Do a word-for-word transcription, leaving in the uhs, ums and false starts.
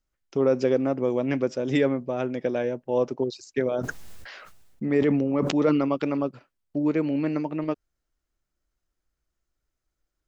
थोड़ा जगन्नाथ भगवान ने बचा लिया, मैं बाहर निकल आया बहुत कोशिश के बाद। मेरे मुंह में पूरा नमक नमक, पूरे मुंह में नमक नमक।